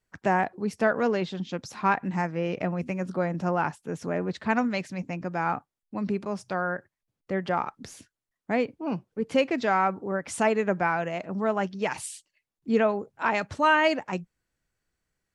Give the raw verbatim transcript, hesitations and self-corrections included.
that we start relationships hot and heavy and we think it's going to last this way, which kind of makes me think about when people start their jobs, right? Hmm. We take a job, we're excited about it, and we're like, yes, you know, I applied, I